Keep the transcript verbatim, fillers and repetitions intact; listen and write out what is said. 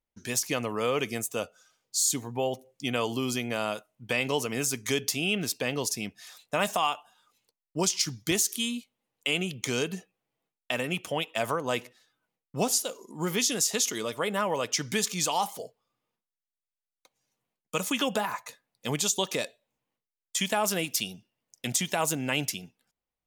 Trubisky on the road against the Super Bowl, you know, losing uh, Bengals. I mean, this is a good team, this Bengals team. Then I thought, was Trubisky any good at any point ever? Like, what's the revisionist history? Like right now we're like, Trubisky's awful. But if we go back and we just look at two thousand eighteen and two thousand nineteen,